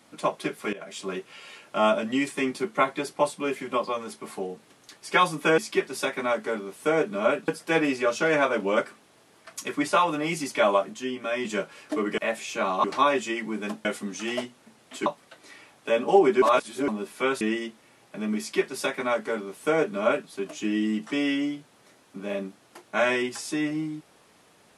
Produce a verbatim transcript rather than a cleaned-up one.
a top tip for you actually. Uh, a new thing to practice, possibly if you've not done this before. Scales and thirds, skip the second note, go to the third note. It's dead easy, I'll show you how they work. If we start with an easy scale like G major, where we go F sharp to high G, we then go from G to up. Then all we do is do on the first G, and then we skip the second note, go to the third note, so G, B, then A, C,